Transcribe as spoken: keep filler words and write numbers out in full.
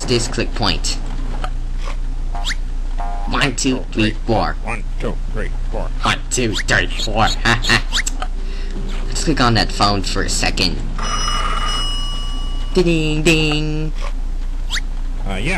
this click point. One, two, three, four. One, two, three, four. One, two, three, four. Let's click on that phone for a second. Ding, ding. Uh, yeah.